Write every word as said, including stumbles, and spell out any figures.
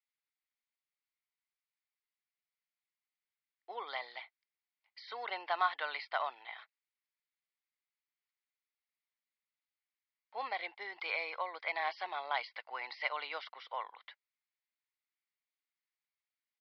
Ullelle. Suurinta mahdollista onnea. Hummerin pyynti ei ollut enää samanlaista kuin se oli joskus ollut.